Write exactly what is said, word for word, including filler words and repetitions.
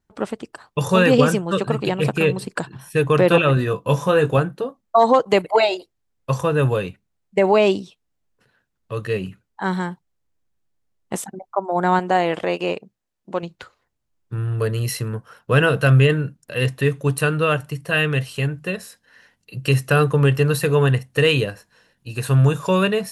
Profética. ¿Ojo Son de viejísimos, cuánto? yo creo Es que que, ya no es sacan que música, se cortó el pero audio. ¿Ojo de cuánto? Ojo de Buey, Ojo de buey. de Buey, Ok. ajá, es también como una banda de reggae bonito. Mm, buenísimo. Bueno, también estoy escuchando artistas emergentes que están convirtiéndose como en estrellas y que son muy jóvenes